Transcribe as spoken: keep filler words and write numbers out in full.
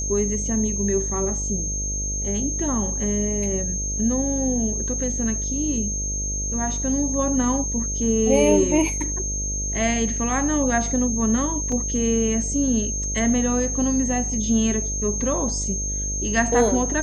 pois esse amigo meu fala assim: é, então, é, não, eu tô pensando aqui, eu acho que eu não vou não, Meu porque Deus. é, ele falou: ah, não, eu acho que eu não vou não, porque assim, é melhor eu economizar esse dinheiro aqui que eu trouxe e gastar com Ah, outra